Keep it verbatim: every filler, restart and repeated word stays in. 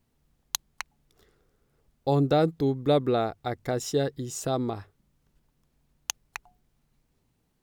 Ondan tu bla bla akasia i sama.